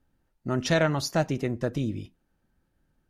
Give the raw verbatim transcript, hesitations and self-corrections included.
Non c'erano stati tentativi.